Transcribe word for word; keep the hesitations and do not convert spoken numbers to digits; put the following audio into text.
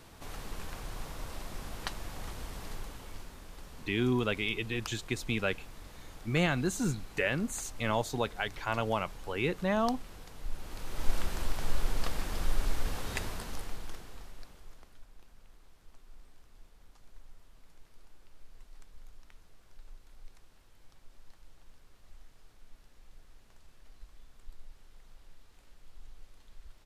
do. Like it, it just gets me like, man, this is dense, and also like I kind of want to play it now.